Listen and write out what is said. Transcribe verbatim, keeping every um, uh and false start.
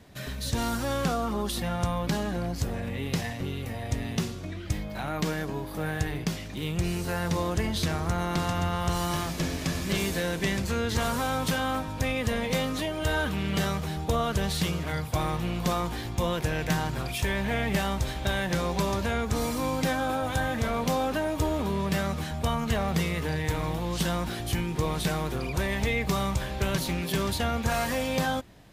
小小的嘴，它会不会印在我脸上？你的辫子长长，你的眼睛亮亮，我的心儿慌慌，我的大脑缺氧。哎呦我的姑娘，哎呦我的姑娘，忘掉你的忧伤，寻破晓的微光，热情就像太阳。